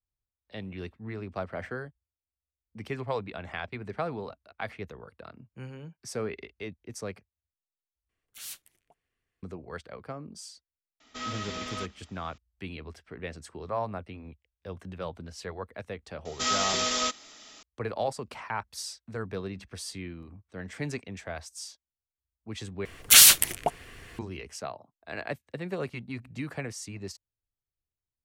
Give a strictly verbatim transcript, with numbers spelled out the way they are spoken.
and you like really apply pressure, the kids will probably be unhappy, but they probably will actually get their work done. Mm-hmm. So it, it it's like one of the worst outcomes in terms of the kids like just not being able to advance at school at all, not being able to develop the necessary work ethic to hold a job. But it also caps their ability to pursue their intrinsic interests, which is where they truly excel. And I, I think that like you, you do kind of see this